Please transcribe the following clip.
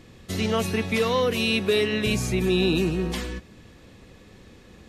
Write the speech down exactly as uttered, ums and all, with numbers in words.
I nostri fiori bellissimi.